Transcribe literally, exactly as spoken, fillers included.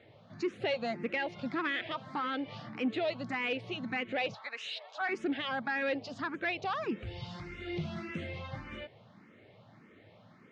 just so that the girls can come out, have fun, enjoy the day, see the bed race. We're going to throw some Haribo and just have a great day.